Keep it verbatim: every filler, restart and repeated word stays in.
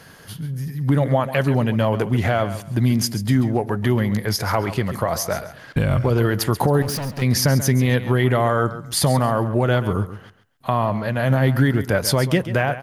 we don't want everyone to know that we have the means to do what we're doing as to how we came across that. Yeah. Whether it's recording something, sensing it, radar, sonar, whatever. Um, and, and I agreed with that. So I get that